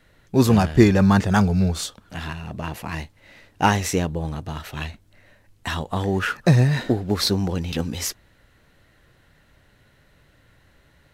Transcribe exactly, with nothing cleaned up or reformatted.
uzungapheli amandla nangomuso. Ah bafayi. Hayi siyabonga bafayi. Awu awusho ubusumbonile uMesi.